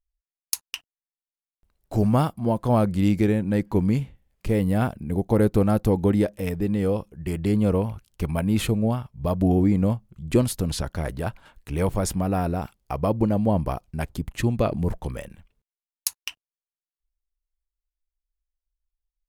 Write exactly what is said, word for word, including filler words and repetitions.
Kuma mwaka wa ngiri igĩrĩ na ikũmi, Kenya nĩ gũkoretwo na atongoria ethĩ nĩo Ndindi Nyoro, Kimani Ichung'wa, Babu Owino, Johnston Sakaja, Cleophas Malala, Ababu Namwamba na Kipchumba Murkomen.